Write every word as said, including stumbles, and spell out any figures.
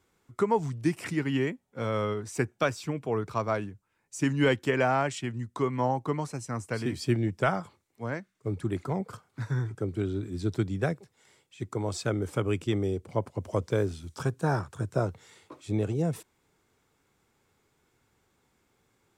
Comment vous décririez, heu, cette passion pour le travail? C'est venu à quel âge? C'est venu comment? Comment ça s'est installé? C'est c'est venu tard, Ouais. comme tous les cancres, comme tous les autodidactes. J'ai commencé à me fabriquer mes propres prothèses très tard, très tard. Je n'ai rien